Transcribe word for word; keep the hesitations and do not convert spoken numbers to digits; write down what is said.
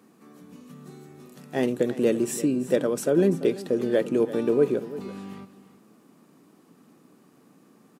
And you can clearly see that our Sublime text has been rightly opened over here.